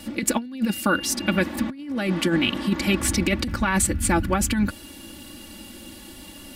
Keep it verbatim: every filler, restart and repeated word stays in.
It's only the first of a three-leg journey he takes to get to class at Southwestern